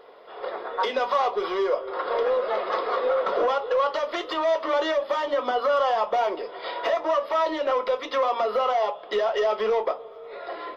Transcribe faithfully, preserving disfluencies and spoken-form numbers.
inafaa kuzuiwa. Watafiti wetu waliofanya madhara ya bange, hebu wafanye na utafiti wa madhara ya, ya, ya viroba.